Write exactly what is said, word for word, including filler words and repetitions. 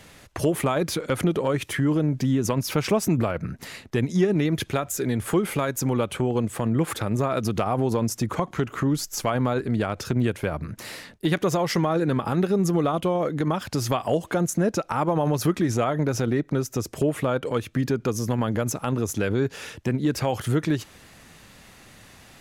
ProFlight öffnet euch Türen, die sonst verschlossen bleiben. Denn ihr nehmt Platz in den Full-Flight-Simulatoren von Lufthansa, also da, wo sonst die Cockpit-Crews zweimal im Jahr trainiert werden. Ich habe das auch schon mal in einem anderen Simulator gemacht. Das war auch ganz nett, aber man muss wirklich sagen, das Erlebnis, das ProFlight euch bietet, das ist nochmal ein ganz anderes Level. Denn ihr taucht wirklich